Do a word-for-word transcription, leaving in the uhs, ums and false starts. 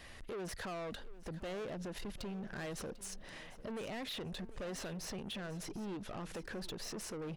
It was called The Bay of the Fifteen Islets, and the action took place on Saint John's Eve off the coast of Sicily,